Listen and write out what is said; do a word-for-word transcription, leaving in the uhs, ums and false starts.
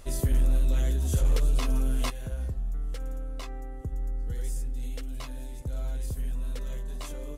It's feeling like the chosen one, yeah. Racing demons and he's God, he's feeling like the chosen